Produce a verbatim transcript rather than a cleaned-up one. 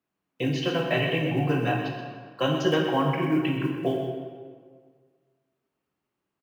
Instead of editing Google Maps, consider contributing to O.